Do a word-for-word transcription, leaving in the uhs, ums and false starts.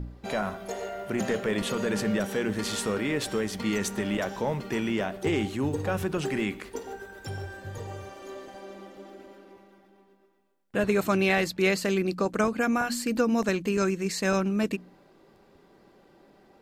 Βρείτε περισσότερες ενδιαφέρουσες ιστορίες στο sbs.com.au κάθετος Greek. Ραδιοφωνία ες μπι ες ελληνικό πρόγραμμα, σύντομο δελτίο ειδήσεων με την